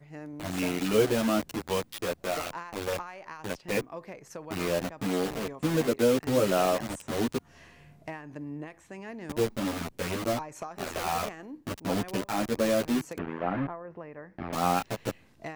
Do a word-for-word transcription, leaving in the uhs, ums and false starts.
אני לא יודע מה התשובות שאתה הולך לתת, כי אנחנו רוצים לדבר פה על המשמעות And the next thing I knew, I saw his face again when I woke up six hours later.